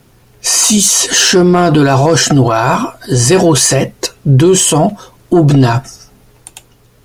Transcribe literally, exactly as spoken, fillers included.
six chemin de la Roche Noire, zéro sept, deux cents Aubenas